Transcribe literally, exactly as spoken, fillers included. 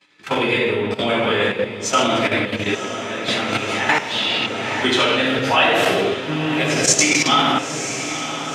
Probably get to a point where someone's going to get this chunk of cash, which I've never played for. It's six months.